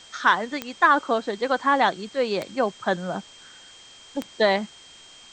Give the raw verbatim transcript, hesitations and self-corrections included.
含着一大口水，结果他俩一对眼又喷了。对，